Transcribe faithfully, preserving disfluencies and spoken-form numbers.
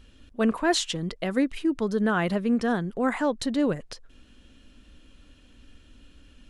When questioned, every pupil denied having done or helped to do it.